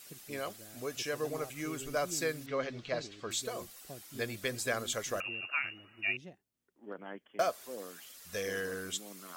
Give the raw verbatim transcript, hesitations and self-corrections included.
you know, whichever one of you is without sin, go ahead and cast the first stone. Then he bends down and starts writing. When I came up, first, there's